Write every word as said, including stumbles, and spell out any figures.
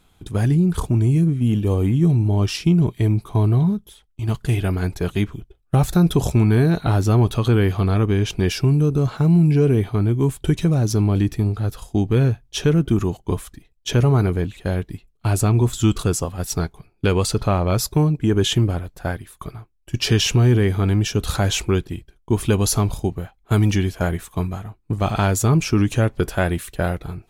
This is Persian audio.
ولی این خونه ویلایی و ماشین و امکانات اینا غیر منطقی بود. رفتن تو خونه، اعظم اتاق ریحانه رو بهش نشون داد و همونجا ریحانه گفت تو که وضع مالیت اینقدر خوبه چرا دروغ گفتی؟ چرا منو ول کردی؟ اعظم گفت زود قضاوت نکن، لباستو عوض کن، بیا بشین برات تعریف کنم. تو چشمای ریحانه میشد خشم رو دید. گفت لباسم خوبه، همینجوری تعریف کن برام. و اعظم شروع کرد به تعریف کردن.